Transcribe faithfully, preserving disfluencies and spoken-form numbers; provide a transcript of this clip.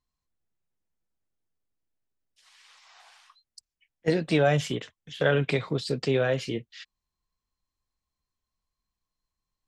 Eso te iba a decir, eso era lo que justo te iba a decir.